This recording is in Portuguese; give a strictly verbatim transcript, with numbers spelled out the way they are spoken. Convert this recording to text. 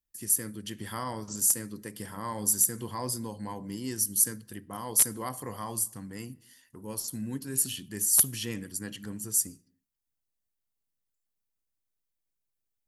que sendo Deep House, sendo Tech House, sendo House normal mesmo, sendo Tribal, sendo Afro House também. Eu gosto muito desses, desses subgêneros, né, digamos assim.